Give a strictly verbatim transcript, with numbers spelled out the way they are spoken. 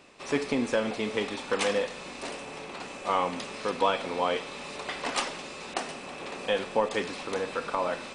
sixteen, seventeen pages per minute um, for black and white, and four pages per minute for color.